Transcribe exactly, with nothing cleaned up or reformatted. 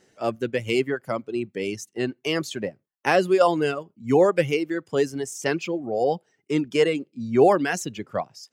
of the behavior company based in Amsterdam. As we all know, your behavior plays an essential role in getting your message across.